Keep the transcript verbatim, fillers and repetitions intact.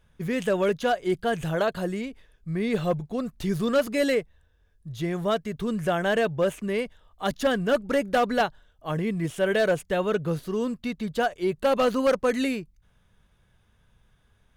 हायवेजवळच्या एका झाडाखाली मी हबकून थिजूनच गेले, जेव्हा तिथून जाणाऱ्या बसने अचानक ब्रेक दाबला आणि निसरड्या रस्त्यावर घसरून ती तिच्या एका बाजूवर पडली.